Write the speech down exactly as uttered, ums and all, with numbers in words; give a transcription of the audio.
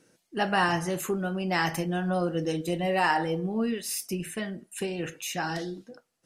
La base fu nominata in onore del generale Muir Stephen Fairchild.